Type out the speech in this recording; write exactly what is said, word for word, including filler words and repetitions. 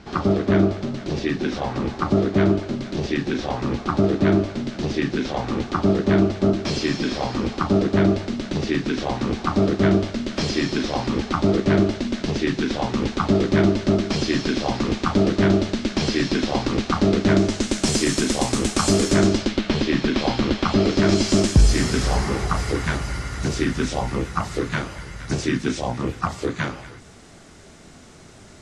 This is the song. This is the song. This is the song. This is the song. This is the song. This is the song. This is the song. This is the song. This is the song. This is the song. This is the song. This is the song of Africa. This is the song of Africa. This is the song of Africa.